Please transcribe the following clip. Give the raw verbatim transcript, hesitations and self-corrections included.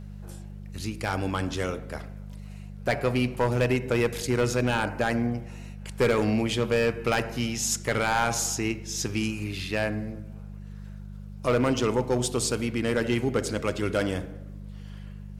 Říká mu manželka. Takový pohledy, to je přirozená daň, kterou mužové platí z krásy svých žen. Ale manžel Vokousto se Výby nejraději vůbec neplatil daně.